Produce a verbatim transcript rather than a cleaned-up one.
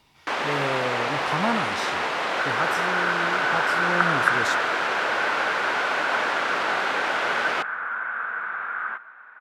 えー、噛まないし、で発発音もすごいし